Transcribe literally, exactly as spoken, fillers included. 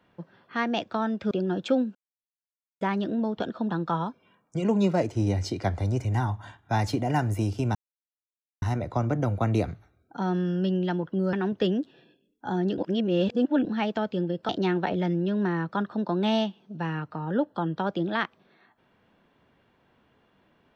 hai mẹ con thử tiếng nói chung, ra những mâu thuẫn không đáng có. Những lúc như vậy thì chị cảm thấy như thế nào? Và chị đã làm gì khi mà hai mẹ con bất đồng quan điểm? Uh, mình là một người nóng tính. Uh, những nghi bế dính cũng hay to tiếng với con, nhẹ nhàng vài lần nhưng mà con không có nghe và có lúc còn to tiếng lại.